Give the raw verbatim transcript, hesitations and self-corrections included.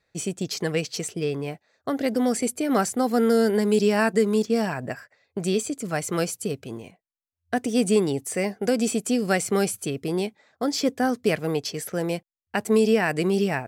десятичного исчисления, он придумал систему, основанную на мириады-мириадах, десять в восьмой степени. От единицы до десяти в восьмой степени он считал первыми числами, от мириады-мириад